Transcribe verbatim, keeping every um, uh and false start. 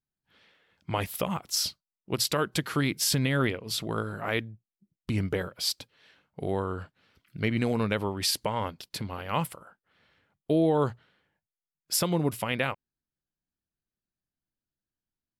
my thoughts would start to create scenarios where I'd be embarrassed, or maybe no one would ever respond to my offer, or someone would find out.